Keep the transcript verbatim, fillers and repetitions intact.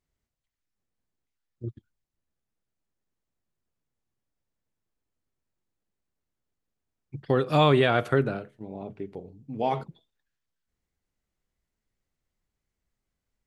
Port oh yeah, I've heard that from a lot of people. Walk.